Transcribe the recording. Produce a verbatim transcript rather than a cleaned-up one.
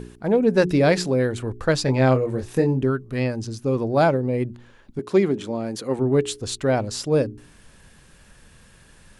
I noted that the ice layers were pressing out over thin dirt bands as though the latter made the cleavage lines over which the strata slid.